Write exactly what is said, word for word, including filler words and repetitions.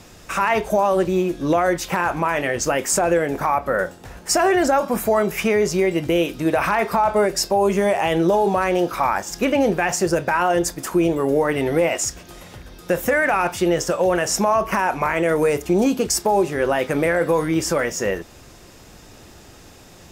high quality, large cap miners like Southern Copper. Southern has outperformed peers year to date due to high copper exposure and low mining costs, giving investors a balance between reward and risk. The third option is to own a small cap miner with unique exposure like Amerigo Resources.